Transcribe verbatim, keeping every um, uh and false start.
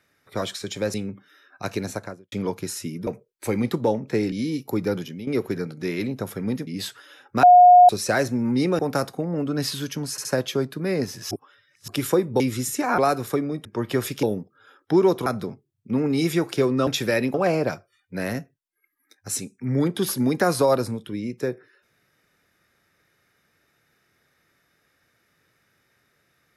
Porque eu acho que se eu tivesse aqui nessa casa, eu tinha enlouquecido. Então, foi muito bom ter ele cuidando de mim, eu cuidando dele. Então foi muito isso. Mas as redes sociais me mandaram em contato com o mundo nesses últimos sete, oito meses. O que foi bom. E viciado. Por um lado foi muito, porque eu fiquei bom. Por outro lado, num nível que eu não tiver como era, né? Assim, muitos, muitas horas no Twitter.